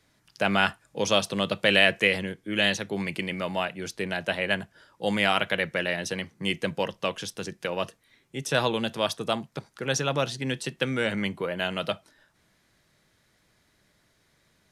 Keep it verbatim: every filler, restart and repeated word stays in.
tämä osasto noita pelejä tehnyt yleensä kumminkin nimenomaan justiin näitä heidän omia arcade-pelejänsä, niin niiden porttauksesta sitten ovat itse halunneet vastata, mutta kyllä siellä varsinkin nyt sitten myöhemmin, kun enää noita